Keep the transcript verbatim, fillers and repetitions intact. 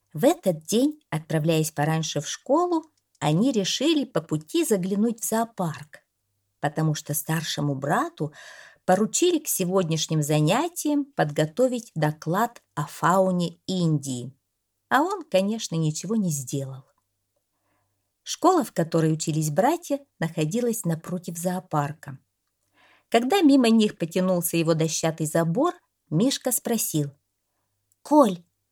В этот день, отправляясь пораньше в школу, они решили по пути заглянуть в зоопарк, потому что старшему брату поручили к сегодняшним занятиям подготовить доклад о фауне Индии. А он, конечно, ничего не сделал. Школа, в которой учились братья, находилась напротив зоопарка. Когда мимо них потянулся его дощатый забор, Мишка спросил: «Коль,